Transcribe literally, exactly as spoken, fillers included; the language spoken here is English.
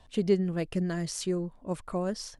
She didn't recognize you, of course.